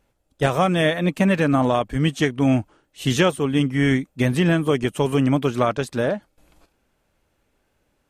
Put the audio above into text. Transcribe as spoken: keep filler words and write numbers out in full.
야간에 엔 캐네데나라 비미책동 시자솔링규 겐질렌조게 조조 니모도지라 뜻래